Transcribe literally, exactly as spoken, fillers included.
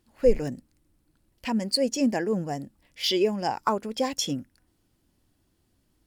惠伦，他们最近的论文使用了澳洲家禽。